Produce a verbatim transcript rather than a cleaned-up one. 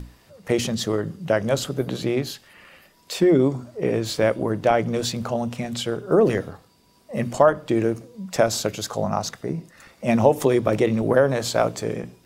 patients who are diagnosed with the disease. Two is that we're diagnosing colon cancer earlier, in part due to tests such as colonoscopy, and hopefully by getting awareness out to